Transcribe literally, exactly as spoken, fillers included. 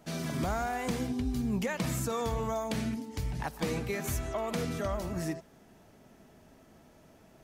Mind gets so wrong, I think it's all the drugs it